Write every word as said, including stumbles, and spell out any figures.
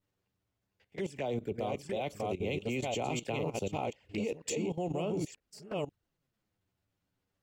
Here's a guy who could bounce back for the Yankees, Josh Donaldson. He hit two home runs.